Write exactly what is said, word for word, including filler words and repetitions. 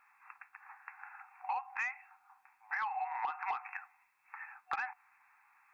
Oddie wil om matematică.